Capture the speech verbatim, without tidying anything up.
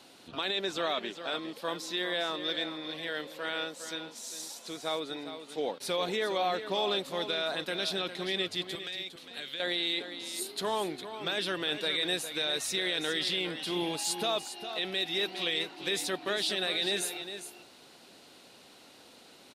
My name is Rabi. I'm from Syria. I'm living here in France since two thousand four. So here we are calling for the international community to make a very strong measurement against the Syrian regime to stop immediately this repression against